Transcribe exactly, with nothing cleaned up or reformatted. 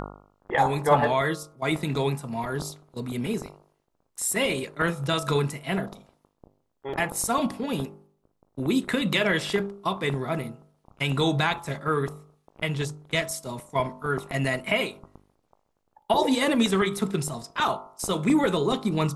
yeah, going go to ahead. Mars, why do you think going to Mars will be amazing? Say Earth does go into anarchy. Mm-hmm. At some point, we could get our ship up and running and go back to Earth and just get stuff from Earth. And then, hey, all the enemies already took themselves out. So we were the lucky ones